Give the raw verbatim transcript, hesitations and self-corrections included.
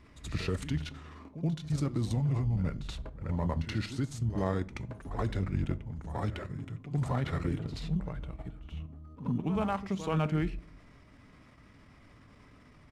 beschäftigt. Und dieser besondere Moment, wenn man am Tisch sitzen bleibt und weiterredet und weiterredet und weiterredet und weiterredet. Und unser Nachtisch soll natürlich